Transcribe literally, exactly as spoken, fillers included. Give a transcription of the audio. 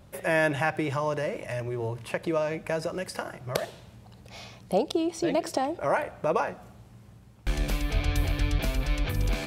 And happy holiday, and we will check you guys out next time. All right? Thank you. See Thank you next time. All right. Bye-bye.